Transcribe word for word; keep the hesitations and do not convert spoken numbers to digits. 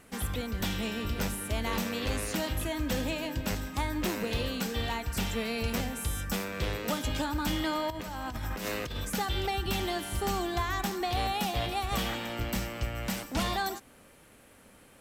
Been a miss, and I miss your tender hair and the way you like to dress. Won't you come on over? Stop making a fool out of me.